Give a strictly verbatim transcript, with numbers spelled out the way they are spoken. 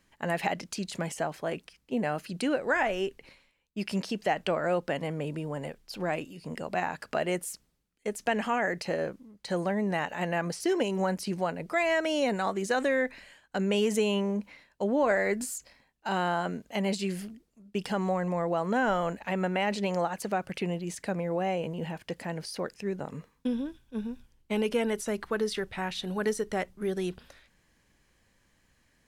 And I've had to teach myself, like, you know, if you do it right, you can keep that door open, and maybe when it's right, you can go back. But it's it's been hard to to learn that. And I'm assuming once you've won a Grammy and all these other amazing awards, um, and as you've become more and more well-known, I'm imagining lots of opportunities come your way, and you have to kind of sort through them. Mm-hmm, mm-hmm. And again, it's like, what is your passion? What is it that really